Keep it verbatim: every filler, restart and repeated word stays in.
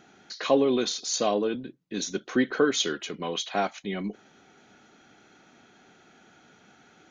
This colorless solid is the precursor to most hafnium.